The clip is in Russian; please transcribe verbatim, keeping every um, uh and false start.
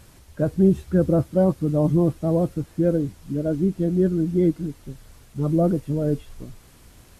Космическое пространство должно оставаться сферой для развития мирной деятельности на благо человечества.